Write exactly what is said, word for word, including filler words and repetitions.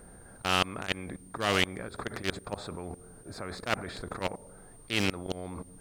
um, and growing as quickly as possible, so establish the crop in the warm